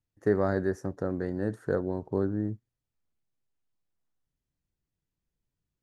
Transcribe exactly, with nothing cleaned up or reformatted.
Teve a redenção também, né? Ele fez alguma coisa e